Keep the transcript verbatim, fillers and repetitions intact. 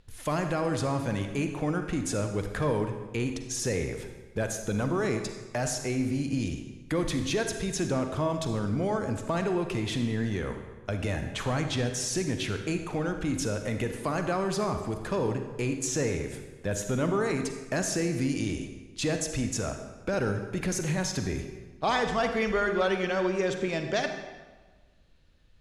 five dollars off any eight-corner pizza with code eight save. That's the number eight, S A V E. Go to jets pizza dot com to learn more and find a location near you. Again, try Jet's signature eight-corner pizza and get five dollars off with code eight save. That's the number eight, S A V E. Jet's Pizza. Better because it has to be. Hi, it's Mike Greenberg letting you know E S P N Bet